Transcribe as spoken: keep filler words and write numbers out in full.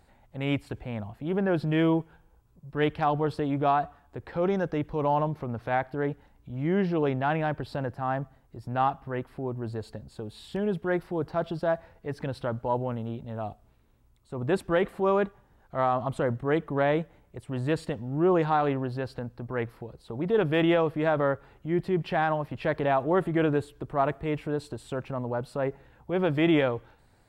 and it eats the paint off. Even those new brake calipers that you got, the coating that they put on them from the factory, usually ninety-nine percent of the time is not brake fluid resistant. So as soon as brake fluid touches that, it's going to start bubbling and eating it up. So with this brake fluid, or uh, I'm sorry, brake gray, it's resistant, really highly resistant to brake fluid. So we did a video. If you have our YouTube channel, if you check it out, or if you go to this, the product page for this, just search it on the website, we have a video